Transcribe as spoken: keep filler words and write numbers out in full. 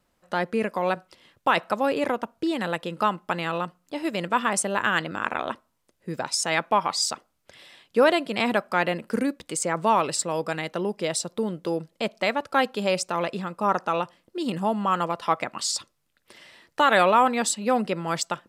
tai Pirkolle paikka voi irrota pienelläkin kampanjalla ja hyvin vähäisellä äänimäärällä, hyvässä ja pahassa. Joidenkin ehdokkaiden kryptisiä vaalisloganeita lukiessa tuntuu, etteivät kaikki heistä ole ihan kartalla, mihin hommaan ovat hakemassa. Tarjolla on jos jonkinmoista